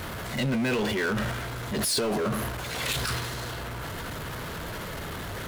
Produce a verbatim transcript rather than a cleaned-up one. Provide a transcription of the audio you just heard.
in the middle here, it's silver.